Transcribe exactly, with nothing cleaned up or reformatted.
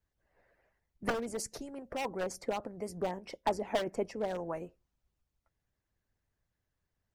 There is a scheme in progress to open this branch as a heritage railway.